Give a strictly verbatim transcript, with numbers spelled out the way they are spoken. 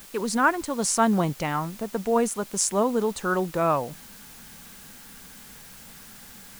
It was not until the sun went down that the boys let the slow little turtle go.